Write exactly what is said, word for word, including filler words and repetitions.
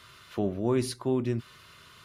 For voice coding,